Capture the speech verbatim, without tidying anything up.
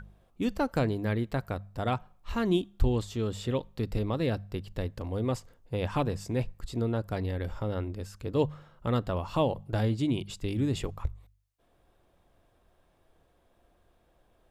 豊かになりたかったら歯に投資をしろというテーマでやっていきたいと思います。えー、歯ですね。口の中にある歯なんですけど、あなたは歯を大事にしているでしょうか？